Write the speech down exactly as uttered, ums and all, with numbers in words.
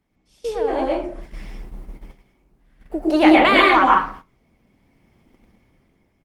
เฉยกูเกลียดแม่ว่ะ